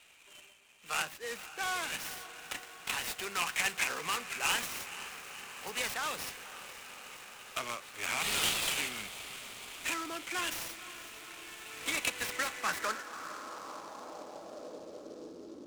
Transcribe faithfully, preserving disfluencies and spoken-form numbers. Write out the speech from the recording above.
Was ist das? Hast du noch kein Paramount Plus? Probier's aus. Aber wir haben das Stream. Paramount Plus. Hier gibt es Blockbuster und